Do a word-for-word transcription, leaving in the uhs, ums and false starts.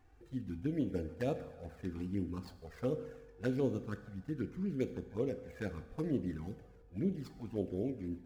de deux mille vingt-quatre, en février ou mars prochain, l'Agence d'attractivité de Toulouse Métropole a pu faire un premier bilan. Nous disposons donc d'une